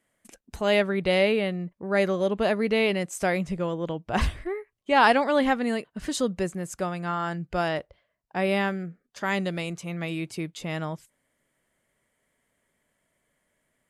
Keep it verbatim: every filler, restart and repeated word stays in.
play every day and write a little bit every day, and it's starting to go a little better. Yeah, I don't really have any like official business going on, but I am trying to maintain my YouTube channel.